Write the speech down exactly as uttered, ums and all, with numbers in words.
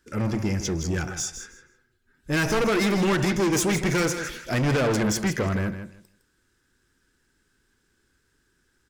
I don't think the answer was yes. And I thought about it even more deeply this week because I knew that I was going to speak on it.